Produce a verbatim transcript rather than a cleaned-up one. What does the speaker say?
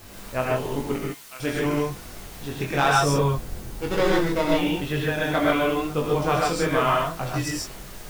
Já to řeknu, že ty kráso, že ten kameleon to pořád sobě má a vždycky